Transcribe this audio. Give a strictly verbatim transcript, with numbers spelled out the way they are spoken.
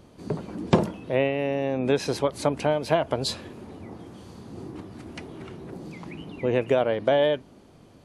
And this is what sometimes happens. We have got a bad